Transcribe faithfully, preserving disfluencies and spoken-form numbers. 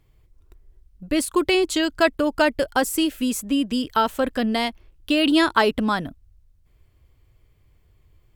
बिस्कुटें च घट्टोघट्ट अस्सी फीसदी दी आफर कन्नै केह्‌ड़ियां आइटमां न ?